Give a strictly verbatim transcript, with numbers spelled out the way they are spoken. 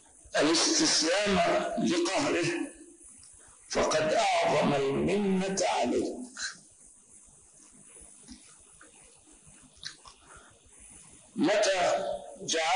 الاستسلام لقهره فقد أعظم المنة عليك. متى جعل